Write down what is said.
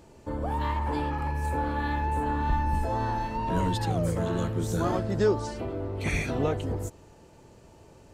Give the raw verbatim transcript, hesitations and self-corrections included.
You always tell me where your luck was down. Lucky deuce. Okay. Lucky.